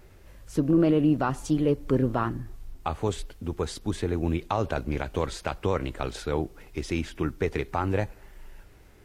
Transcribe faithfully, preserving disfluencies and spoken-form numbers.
Sub numele lui Vasile Pârvan. A fost, după spusele unui alt admirator statornic al său, eseistul Petre Pandrea,